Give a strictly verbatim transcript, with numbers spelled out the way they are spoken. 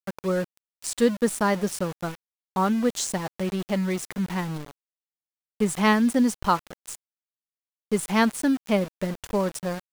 Artwork stood beside the sofa, on which sat Lady Henry's companion, his hands in his pockets, his handsome head bent towards her,